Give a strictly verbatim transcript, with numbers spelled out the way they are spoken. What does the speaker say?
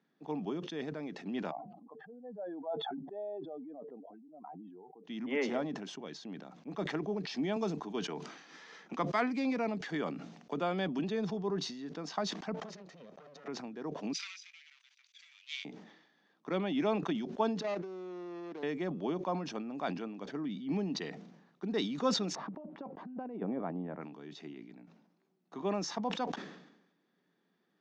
그건 모욕죄에 해당이 됩니다. 그러니까 표현의 자유가 절대적인 어떤 권리는 아니죠. 그것도 일부 예, 제한이 예. 될 수가 있습니다. 그러니까 결국은 중요한 것은 그거죠. 그러니까 빨갱이라는 표현, 그다음에 문재인 후보를 지지했던 사십팔 퍼센트의 유권자를 상대로 공산세력이라는 표현이 그러면 이런 그 유권자들에게 모욕감을 줬는가 안 줬는가 별로 이 문제. 근데 이것은 사법적 판단의 영역 아니냐라는 거예요. 제 얘기는. 그거는 사법적